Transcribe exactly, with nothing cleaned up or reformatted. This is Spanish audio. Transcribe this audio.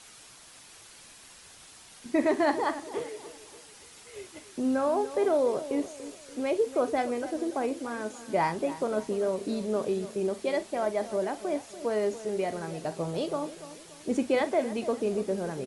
No, pero es México, o sea, al menos es un país más grande y conocido. Y no, y si no quieres que vaya sola, pues puedes enviar una amiga conmigo. Ni siquiera te digo que invites a una amiga.